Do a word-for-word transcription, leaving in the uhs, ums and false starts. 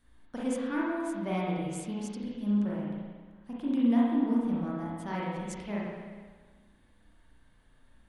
But his harmless vanity seems to be inbred. I can do nothing with him on that side of his character.